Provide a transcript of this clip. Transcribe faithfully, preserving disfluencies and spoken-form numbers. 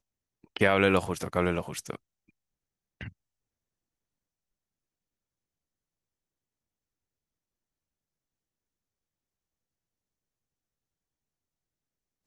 Que hable lo justo, que hable lo justo.